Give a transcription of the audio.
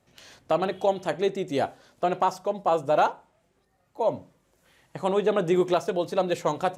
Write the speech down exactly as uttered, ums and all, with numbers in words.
তার মানে কম থাকলে তৃতীয়া, তার মানে পাঁচ কম পাঁচ দ্বারা কম। এখন ওই যে আমরা দীর্ঘ ক্লাসে বলছিলাম যে সংখ্যা